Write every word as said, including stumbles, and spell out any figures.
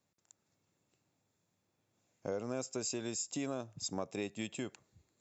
эрнесто селестино смотреть ютуб